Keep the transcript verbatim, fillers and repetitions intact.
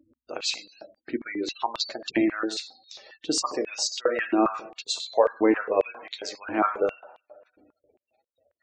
I've seen people use hummus containers, just something that's sturdy enough to support weight above it, because you will have the